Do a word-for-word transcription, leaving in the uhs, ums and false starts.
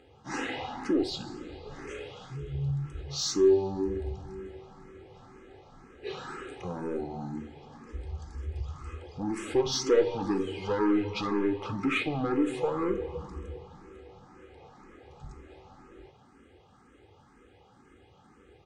Próximo. Cell. Um, we'll first start with a very general conditional modifier.